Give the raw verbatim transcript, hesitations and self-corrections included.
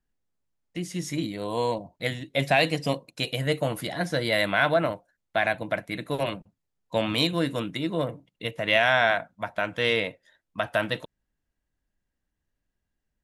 Sí, sí, sí, yo, él, él sabe que, so- que es de confianza y además, bueno, para compartir con, conmigo y contigo estaría bastante, bastante